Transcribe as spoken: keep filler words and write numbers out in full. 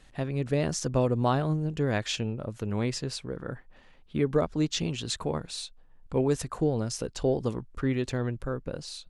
Having advanced about a mile in the direction of the Nueces River, he abruptly changed his course, but with a coolness that told of a predetermined purpose.